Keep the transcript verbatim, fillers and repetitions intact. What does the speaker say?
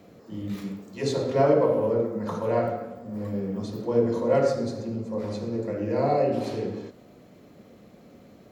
Y, y eso es clave para poder mejorar. Eh, no se puede mejorar si no se tiene información de calidad y no se